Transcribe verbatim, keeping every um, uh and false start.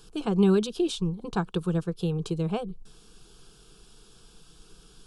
They had no education and talked of whatever came into their head.